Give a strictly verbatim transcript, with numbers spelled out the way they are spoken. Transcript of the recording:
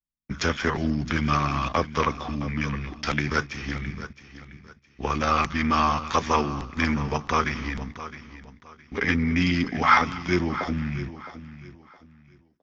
انتفعوا بما أدركوا من طلبتهم ولا بما قضوا من وطرهم، وإني أحذركم